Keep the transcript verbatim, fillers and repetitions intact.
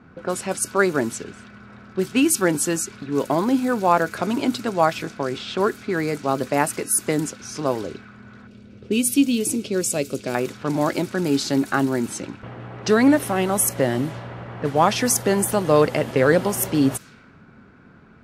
vehicles have spray rinses. With these rinses, you will only hear water coming into the washer for a short period while the basket spins slowly. Please see the Use and Care Cycle Guide for more information on rinsing. During the final spin, the washer spins the load at variable speeds